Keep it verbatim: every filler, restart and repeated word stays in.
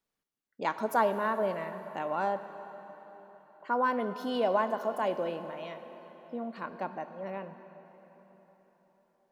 อยากเข้าใจมากเลยนะแต่ว่าถ้าว่านเป็นพี่อะว่านจะเข้าใจตัวเองไหมอะพี่ต้องถามกลับแบบนี้แล้วกัน